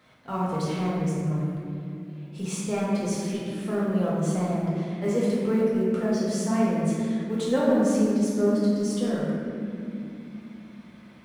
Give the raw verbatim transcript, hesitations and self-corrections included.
Arthur's head was in mine. He stamped his feet firmly on the sand, as if to break the oppressive silence which no one seemed disposed to disturb.